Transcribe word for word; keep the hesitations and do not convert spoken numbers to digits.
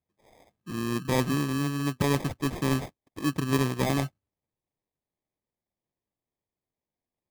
E o Brasil não, não pega essas pessoas em primeiro lugar, né?